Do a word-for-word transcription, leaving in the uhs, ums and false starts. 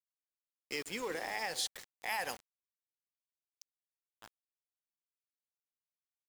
If you were to ask Adam,